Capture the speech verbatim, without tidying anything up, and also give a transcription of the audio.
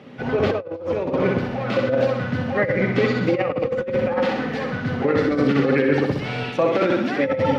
Let's go, let's go. Right, you fish me out. Okay, something.